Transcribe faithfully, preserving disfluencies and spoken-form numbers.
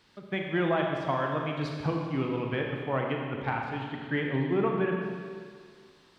I think real life is hard. Let me just poke you a little bit before I get to the passage to create a little bit of